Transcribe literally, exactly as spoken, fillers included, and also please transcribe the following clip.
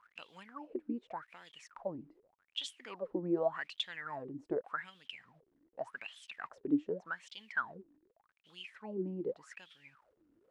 But when we had reached our farthest point, just the day before we all had to turn around and start for home again, as the best of expeditions must in time, we three made a discovery.